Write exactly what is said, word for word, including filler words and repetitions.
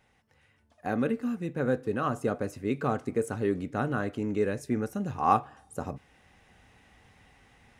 ඇමරිකාවේ පැවැත්වෙන ආසියා පැසිෆික් ආර්ථික සහයෝගිතා නායකින්ගේ රැස්වීම සඳහා සහ